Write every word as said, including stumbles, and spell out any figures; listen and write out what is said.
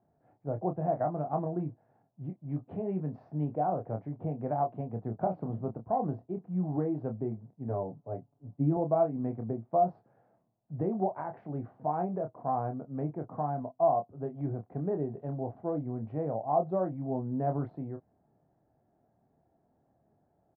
You're like, what the heck? I'm gonna I'm gonna leave. You you can't even sneak out of the country. You can't get out. Can't get through customs. But the problem is, if you raise a big you know like deal about it, you make a big fuss, they will actually find a crime, make a crime up that you have committed, and will throw you in jail. Odds are you will never see your